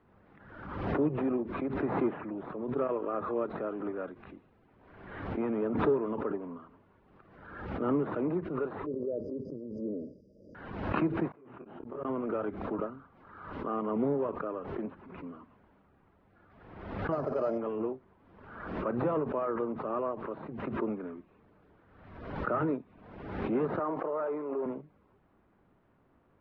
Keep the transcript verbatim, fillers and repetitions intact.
పూజ్యులు కీర్తిశేషులు సముద్రాల రాఘవాచార్యులు గారికి నేను ఎంతో రుణపడి ఉన్నాను. నన్ను సంగీత దర్శకుడిగా తీర్చిదిద్దిన కీర్తిశేషులు సుబ్రహ్మణ్యం గారికి కూడా నా నమోవాకాలు అర్పించుకుంటున్నాను. నాటక రంగంలో పద్యాలు పాడడం చాలా ప్రసిద్ధి పొందినవి. కానీ ఏ సాంప్రదాయంలోనూ